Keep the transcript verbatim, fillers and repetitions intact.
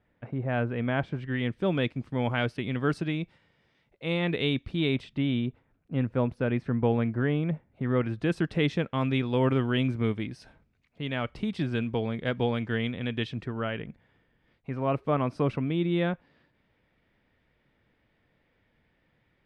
He has a master's degree in filmmaking from Ohio State University and a P H D in film studies from Bowling Green. He wrote his dissertation on the Lord of the Rings movies. He now teaches in Bowling at Bowling Green in addition to writing. He's a lot of fun on social media.